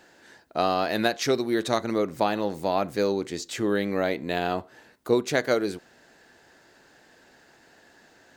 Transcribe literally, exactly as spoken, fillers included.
Uh, and that show that we were talking about, Vinyl Vaudeville, which is touring right now, go check out his